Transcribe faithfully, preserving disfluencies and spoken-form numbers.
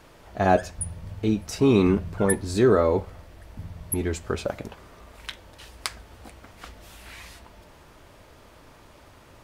at eighteen point zero meters per second.